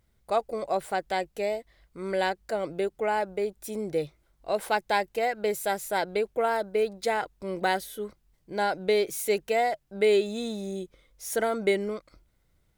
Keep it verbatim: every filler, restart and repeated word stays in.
Kokun ofatake mlakang bekula betinde, ofatake besasa bekula beja kungbasu, na beseke beyiyi sran benu.